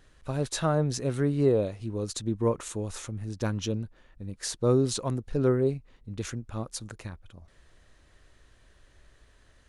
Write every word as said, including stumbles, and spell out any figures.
Five times every year he was to be brought forth from his dungeon and exposed on the pillory in different parts of the capital.